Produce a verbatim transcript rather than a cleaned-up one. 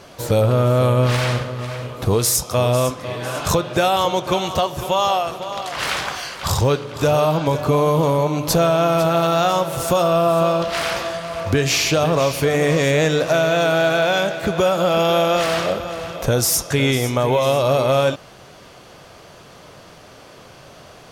تسقى خدامكم تظفر خدامكم تظفر بالشرف الأكبر تسقي موال